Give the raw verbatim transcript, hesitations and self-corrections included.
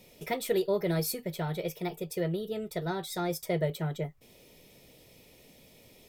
The sequentially organized supercharger is connected to a medium to large size turbocharger.